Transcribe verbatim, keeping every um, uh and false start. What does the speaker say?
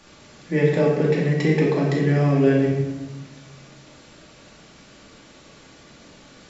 We have the opportunity to continue our learning.